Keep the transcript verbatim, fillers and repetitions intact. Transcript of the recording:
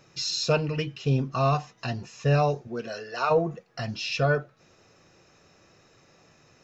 suddenly came off and fell with a loud and sharp